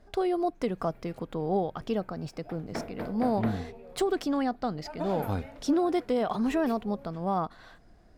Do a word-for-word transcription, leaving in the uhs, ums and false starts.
問いを持ってるかっていうことを明らかにしていくんですけれども、うん、ちょうど昨日やったんですけど、はい、昨日出て面白いなと思ったのは